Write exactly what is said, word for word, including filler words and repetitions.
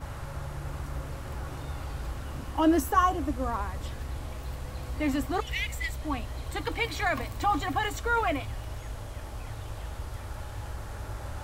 On the side of the garage, there's this little access point. Took a picture of it, told you to put a screw in it.